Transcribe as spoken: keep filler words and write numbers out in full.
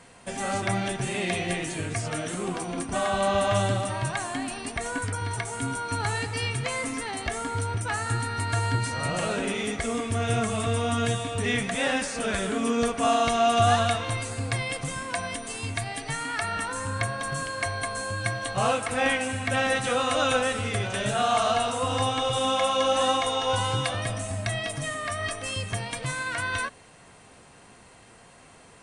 अखंड ज्योति जलाओ।